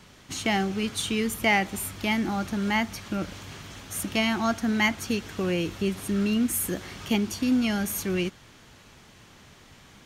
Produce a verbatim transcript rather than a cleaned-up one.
which you said scan automatically scan automatically. It means continuously